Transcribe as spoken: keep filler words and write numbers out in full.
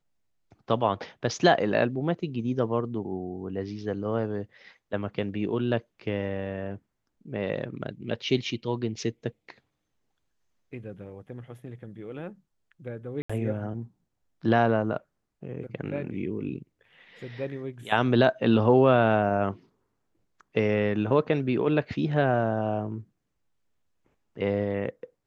طبعا. بس لا، الالبومات الجديده برضو لذيذه، اللي هو لما كان بيقول لك آه، ما, ما ما تشيلش طاجن ستك. ايه ده ده هو تامر حسني اللي كان بيقولها؟ ده ده ويجز يا ايوه يا ابني. عم. لا لا لا، آه، كان صدقني، بيقول. صدقني يا ويجز. عم لا، اللي هو آه، اللي هو كان بيقول لك فيها آه،